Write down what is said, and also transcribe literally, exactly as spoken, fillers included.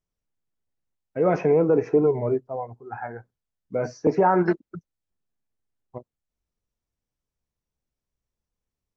ايوه عشان يقدر يشيل المريض طبعا وكل حاجه. بس في عندي.